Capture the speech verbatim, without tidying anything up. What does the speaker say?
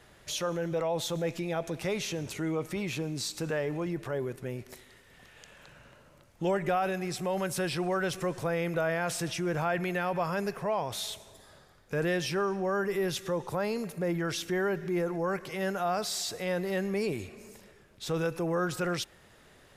sermon, but also making application through Ephesians today. Will you pray with me? Lord God, in these moments as your word is proclaimed, I ask that you would hide me now behind the cross, that as your word is proclaimed, may your Spirit be at work in us and in me, so that the words that are